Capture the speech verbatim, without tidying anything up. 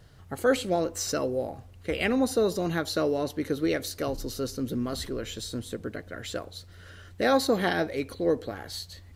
Are first of all, it's cell wall. Okay, animal cells don't have cell walls because we have skeletal systems and muscular systems to protect our cells. They also have a chloroplast.